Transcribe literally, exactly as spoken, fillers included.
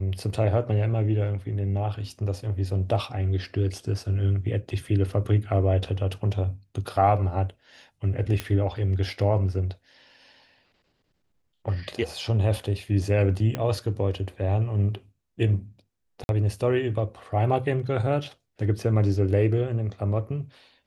Hm, zum Teil hört man ja immer wieder irgendwie in den Nachrichten, dass irgendwie so ein Dach eingestürzt ist und irgendwie etlich viele Fabrikarbeiter darunter begraben hat und etlich viele auch eben gestorben sind. Und Ja, das ist schon heftig, wie sehr die ausgebeutet werden. Und eben, da habe ich eine Story über Primark eben gehört. Da gibt es ja immer diese Label in den Klamotten.